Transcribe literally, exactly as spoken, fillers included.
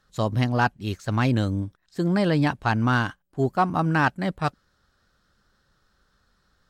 สอบแห่งรัฐอีกสมัยหนึ่งซึ่งในระยะผ่านมาผู้กำอำนาจในพรรค